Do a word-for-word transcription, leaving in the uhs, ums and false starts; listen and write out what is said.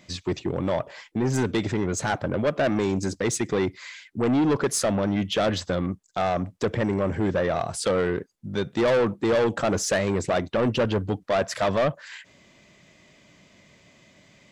with you or not. And this is a big thing that's happened. And what that means is basically when you look at someone, you judge them um, depending on who they are. So the, the old the old kind of saying is like, don't judge a book by its cover.